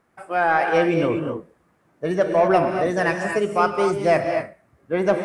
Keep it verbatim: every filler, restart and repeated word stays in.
uh, A V node. There is a problem. There is an accessory pathway is there. There is a